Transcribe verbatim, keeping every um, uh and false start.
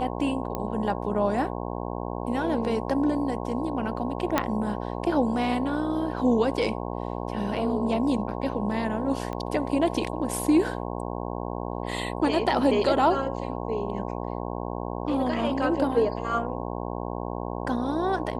gia tiên của Huỳnh Lập vừa rồi á, thì nó là về tâm linh là chính, nhưng mà nó có mấy cái đoạn mà cái hồn ma nó hù á chị. Trời ơi, em không dám nhìn mặt cái hồn ma đó luôn, trong khi nó chỉ có một xíu mà nó tạo hình cơ đó. Em có hay coi phim Việt không? Có, tại